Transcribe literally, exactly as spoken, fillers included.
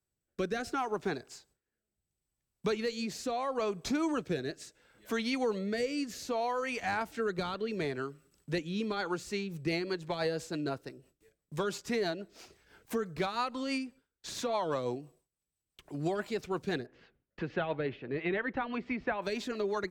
But that's not repentance. But that ye sorrowed to repentance, yeah. For ye were made sorry after a godly manner, that ye might receive damage by us and nothing. Yeah. Verse ten, for godly sorrow worketh repentance to salvation. And every time we see salvation in the Word of